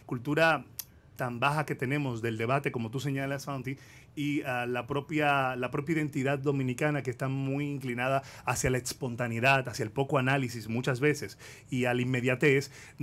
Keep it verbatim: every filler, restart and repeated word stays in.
cultura tan baja que tenemos del debate, como tú señalas, Santi, y uh, la, propia, la propia identidad dominicana que está muy inclinada hacia la espontaneidad, hacia el poco análisis muchas veces y a la inmediatez,